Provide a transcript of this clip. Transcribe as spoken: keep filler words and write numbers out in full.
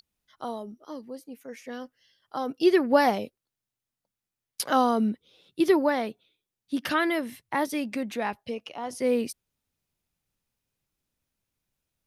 Um, oh, wasn't he first round? Um, either way, um, either way, he kind of as a good draft pick, as a